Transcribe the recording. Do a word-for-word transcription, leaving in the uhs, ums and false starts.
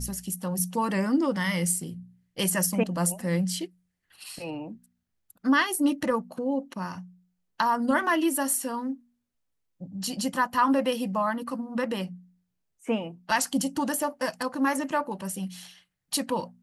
pessoas que estão explorando, né, esse, esse assunto Sim, bastante. sim. Mas me preocupa a normalização de, de tratar um bebê reborn como um bebê. Sim. Eu acho que de tudo esse é, o- é o que mais me preocupa, assim. Tipo,